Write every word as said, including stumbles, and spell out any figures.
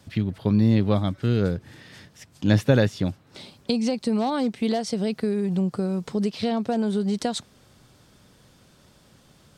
puis vous promener et voir un peu euh, l'installation. Exactement, et puis là c'est vrai que donc, euh, pour décrire un peu à nos auditeurs